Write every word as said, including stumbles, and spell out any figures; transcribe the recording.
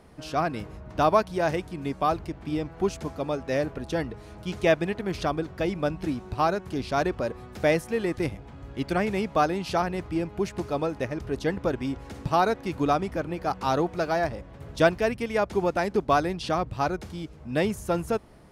शाह ने दावा किया है कि नेपाल के पीएम पुष्प कमल दहल प्रचंड की कैबिनेट में शामिल कई मंत्री भारत के इशारे पर फैसले लेते हैं। इतना ही नहीं, बालेन शाह ने पीएम पुष्प कमल दहल प्रचंड पर भी भारत की गुलामी करने का आरोप लगाया है। जानकारी के लिए आपको बताएं तो बालेन शाह भारत की नई संसद